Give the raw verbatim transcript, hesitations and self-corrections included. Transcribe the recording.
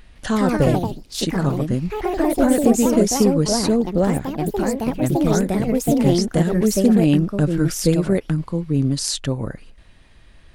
Taliban, she called him, partly because he was so black, and partly because that was the name of her favorite Uncle Remus story.